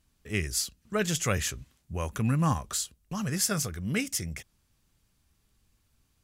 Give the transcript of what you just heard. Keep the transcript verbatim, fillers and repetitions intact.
is registration, welcome remarks. Blimey, this sounds like a meeting.